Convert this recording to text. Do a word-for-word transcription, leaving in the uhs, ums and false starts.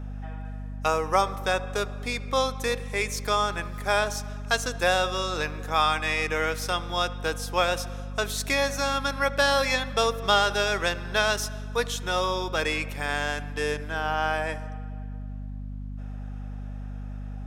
A rump that the people did hate, scorn, and curse, as a devil incarnate, or of somewhat that's worse, of schism and rebellion, both mother and nurse, which nobody can deny.